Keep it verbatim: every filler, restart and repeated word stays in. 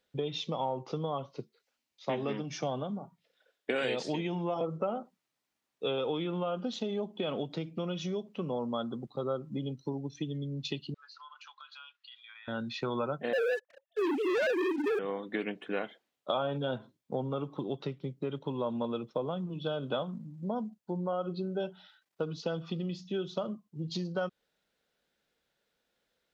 beş mi altı mı artık salladım Hı-hı. şu an ama e, o yıllarda e, o yıllarda şey yoktu yani o teknoloji yoktu normalde. Bu kadar bilim kurgu filminin çekilmesi bana çok acayip geliyor yani şey olarak. Evet. O görüntüler. Aynen. Onları o teknikleri kullanmaları falan güzeldi ama bunun haricinde tabii sen film istiyorsan hiç izlen